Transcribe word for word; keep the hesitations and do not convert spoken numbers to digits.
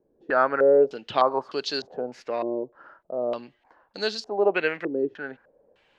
potentiometers and toggle switches to install. Um, and there's just a little bit of information in